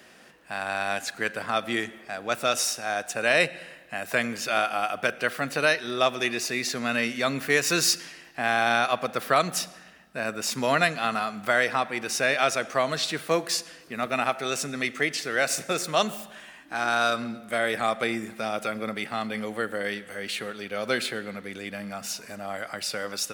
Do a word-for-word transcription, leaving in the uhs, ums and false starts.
Uh, it's great to have you uh, with us uh, today. Uh, things uh, a bit different today. Lovely to see so many young faces uh, up at the front uh, this morning, and I'm very happy to say, as I promised you folks, you're not going to have to listen to me preach the rest of this month. Um, very happy that I'm going to be handing over very, very shortly to others who are going to be leading us in our, our service